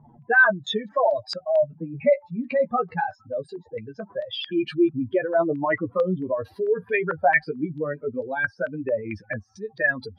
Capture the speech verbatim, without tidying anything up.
Dan, two thoughts of the hit U K podcast, No Such Thing as a Fish. Each week we get around the microphones with our four favorite facts that we've learned over the last seven days and sit down to